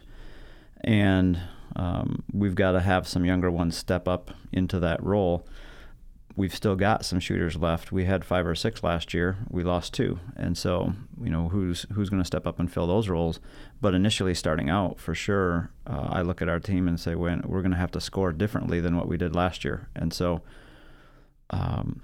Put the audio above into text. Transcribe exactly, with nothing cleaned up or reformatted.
And um, we've got to have some younger ones step up into that role. We've still got some shooters left. We had five or six last year. We lost two. And so, you know, who's who's going to step up and fill those roles? But initially starting out, for sure, uh, I look at our team and say, well, we're going to have to score differently than what we did last year. And so um,